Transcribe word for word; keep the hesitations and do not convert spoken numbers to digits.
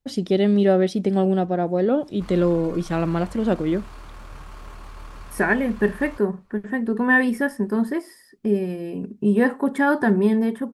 Si quieres, miro a ver si tengo alguna para abuelo y te lo, y si a las malas te lo saco yo. Sale, perfecto, perfecto. Tú me avisas entonces. Eh, y yo he escuchado también, de hecho,